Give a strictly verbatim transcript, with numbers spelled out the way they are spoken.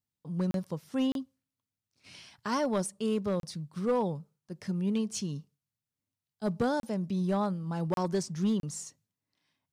women for free. I was able to grow the community above and beyond my wildest dreams.